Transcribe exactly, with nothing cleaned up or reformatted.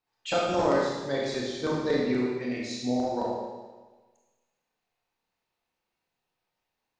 Chuck Norris makes his film debut in a small role.